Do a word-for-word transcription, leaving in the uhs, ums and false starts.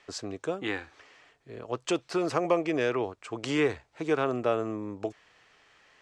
않습니까? 예. 예, 어쨌든 상반기 내로 조기에 해결한다는 목